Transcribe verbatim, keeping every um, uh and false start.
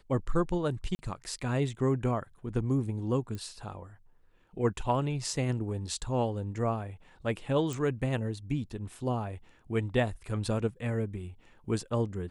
Or purple and peacock skies grow dark with a moving locust tower. Or tawny sand winds tall and dry, like hell's red banners beat and fly, when death comes out of Araby, was Eldred